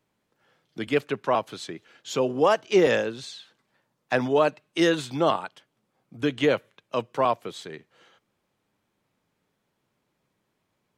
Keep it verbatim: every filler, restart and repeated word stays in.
The gift of prophecy. So what is and what is not the gift of prophecy?